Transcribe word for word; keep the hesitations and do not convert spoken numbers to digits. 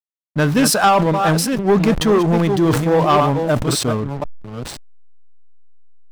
Now this album, and we'll get to it when we do a full album episode,